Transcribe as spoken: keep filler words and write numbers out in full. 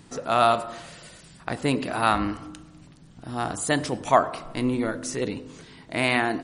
of, I think, um, uh, Central Park in New York City. And